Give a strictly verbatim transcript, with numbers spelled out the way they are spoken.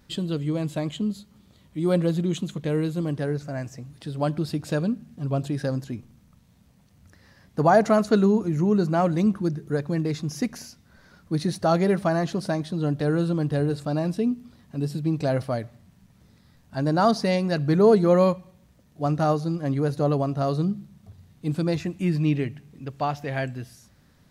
of U N sanctions, U N resolutions for terrorism and terrorist financing, which is one two six seven and one three seven three. The wire transfer rule is now linked with recommendation six, which is targeted financial sanctions on terrorism and terrorist financing, and this has been clarified. And they're now saying that below Euro one thousand and U S dollar one thousand, information is needed. In the past they had this